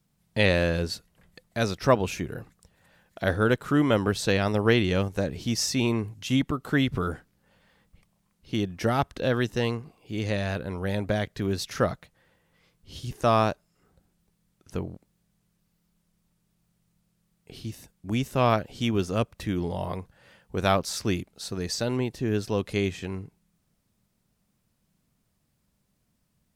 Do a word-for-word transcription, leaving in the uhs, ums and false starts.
as as a troubleshooter. I heard a crew member say on the radio that he's seen Jeeper Creeper. He had dropped everything he had and ran back to his truck. He thought the he th- we thought he was up too long without sleep, so they send me to his location